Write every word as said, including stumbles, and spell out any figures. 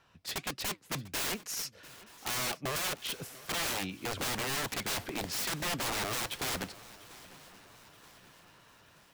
Ticketek for dates. Uh, March three is when we all kick off in Sydney, but March five